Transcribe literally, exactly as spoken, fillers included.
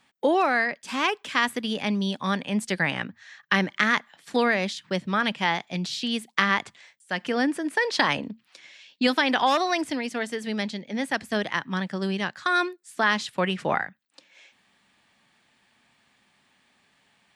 Or tag Cassidy and me on Instagram. I'm at Flourish with Monica, and she's at Succulents and Sunshine. You'll find all the links and resources we mentioned in this episode at monicalouie.com slash 44.